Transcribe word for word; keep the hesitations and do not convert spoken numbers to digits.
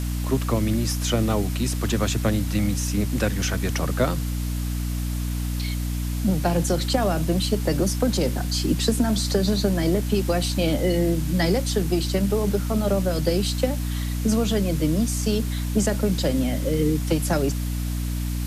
Krótko o ministrze nauki. Spodziewa się pani dymisji Dariusza Wieczorka? Bardzo chciałabym się tego spodziewać i przyznam szczerze, że najlepiej właśnie, yy, najlepszym wyjściem byłoby honorowe odejście, złożenie dymisji i zakończenie yy, tej całej